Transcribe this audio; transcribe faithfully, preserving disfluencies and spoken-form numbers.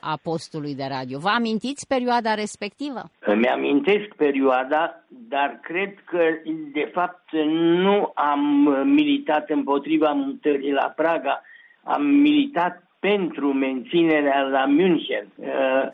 apostolului de radio. Vă amintiți perioada respectivă? Îmi amintesc perioada, dar cred că, de fapt, nu am militat împotriva mutării la Praga. Am militat pentru menținerea la München.